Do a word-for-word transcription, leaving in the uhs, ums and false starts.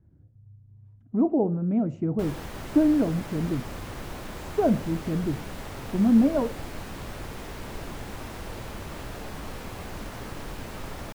如果我们没有学会尊荣权柄、顺服权柄，我们没有